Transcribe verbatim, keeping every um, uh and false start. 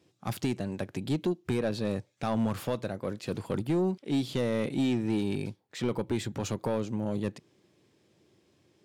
Αυτή ήταν η τακτική του. Πήραζε τα ομορφότερα κορίτσια του χωριού. Είχε ήδη ξυλοκοπήσει πόσο κόσμο, γιατί